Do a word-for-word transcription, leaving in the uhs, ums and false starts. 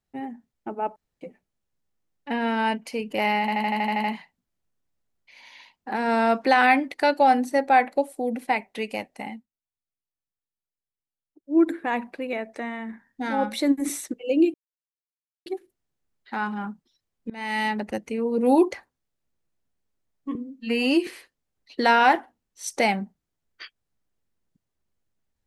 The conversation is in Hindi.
है, अब आप। अ, ठीक है। प्लांट का कौन से पार्ट को फूड फैक्ट्री कहते हैं? फूड फैक्ट्री कहते हैं? हाँ। ऑप्शंस मिलेंगे क्या? हाँ हाँ, मैं बताती हूँ। रूट, हम्म, लीफ, फ्लावर, स्टेम।